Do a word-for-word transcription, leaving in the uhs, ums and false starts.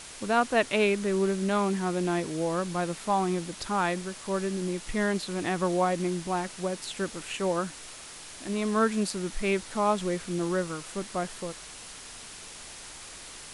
Without that aid, they would have known how the night wore by the falling of the tide recorded in the appearance of an ever-widening black wet strip of shore, and the emergence of the paved causeway from the river, foot by foot.